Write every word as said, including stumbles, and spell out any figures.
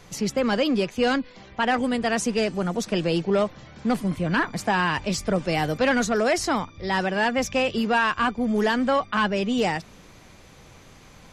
sistema de inyección para argumentar así que, bueno, pues que el vehículo no funciona, está estropeado. Pero no solo eso, la verdad es que iba acumulando averías.